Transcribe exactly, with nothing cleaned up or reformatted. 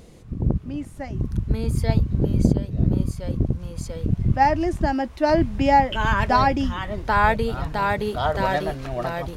Misai. Misai. Misai. Misai. Misai. Word list number twelve. Beard. Dadi. Dadi. Dadi. Dadi. Dadi.